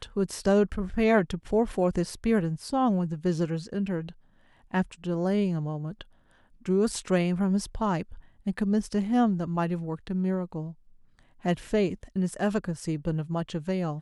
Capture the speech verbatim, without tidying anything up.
who had stood prepared to pour forth his spirit in song when the visitors entered, after delaying a moment, drew a strain from his pipe and commenced a hymn that might have worked a miracle, had faith and its efficacy been of much avail.